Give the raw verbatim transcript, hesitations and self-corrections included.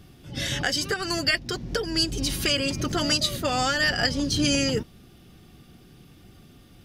A gente tava num lugar totalmente diferente, totalmente fora. A gente...